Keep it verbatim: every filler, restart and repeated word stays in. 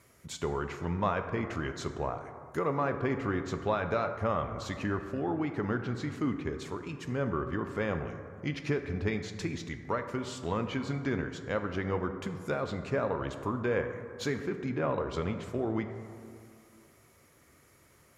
Storage from My Patriot Supply. Go to my patriot supply dot com and secure four-week emergency food kits for each member of your family. Each kit contains tasty breakfasts, lunches, and dinners, averaging over two thousand calories per day. Save fifty dollars on each four-week